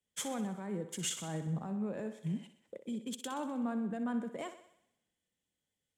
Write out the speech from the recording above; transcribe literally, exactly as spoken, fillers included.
vor eine Reihe zu schreiben. Also äh, hm? ich, ich glaube, man, wenn man das erst